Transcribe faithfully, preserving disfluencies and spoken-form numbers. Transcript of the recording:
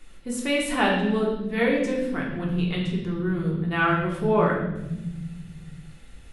His face had looked very different when he entered the room an hour before.